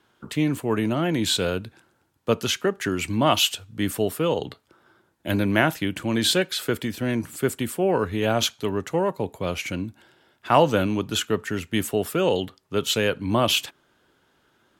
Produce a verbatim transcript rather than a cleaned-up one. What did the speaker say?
fourteen forty-nine he said, "But the Scriptures must be fulfilled." And in Matthew twenty-six fifty-three and fifty-four he asked the rhetorical question, how then would the Scriptures be fulfilled that say it must?